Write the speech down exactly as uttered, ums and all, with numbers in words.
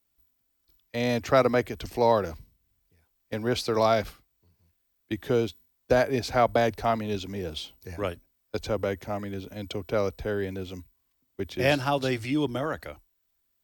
and try to make it to Florida yeah. and risk their life mm-hmm. because that is how bad communism is. Yeah. Right. That's how bad communism and totalitarianism, which is. And how they view America.